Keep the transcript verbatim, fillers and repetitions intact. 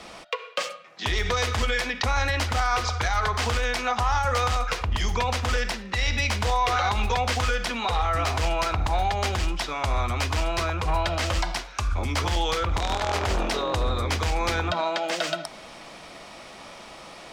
J-Boy pulling the turning clouds, Sparrow pulling the horror. You gon' pull it today, big boy, I'm gon' pull it tomorrow. I'm going home, son, I'm going home. I'm going home, son, I'm going home.